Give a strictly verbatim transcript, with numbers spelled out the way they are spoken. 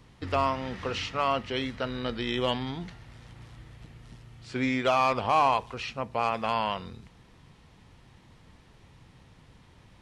Krishna Chaitanya Devam Shri Radha Krishna पादान